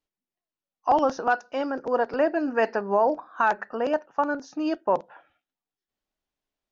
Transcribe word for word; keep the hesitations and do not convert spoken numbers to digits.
Alles wat immen oer it libben witte wol, ha ik leard fan in sniepop.